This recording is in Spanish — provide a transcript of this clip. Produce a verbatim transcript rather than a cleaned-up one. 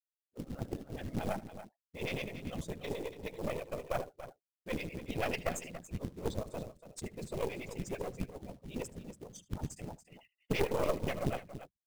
Eh, no sé qué, de qué vaya a tratar, eh, y la deja así, así, incluso hasta así que solo de licencia y esto, máximo, pero ya no la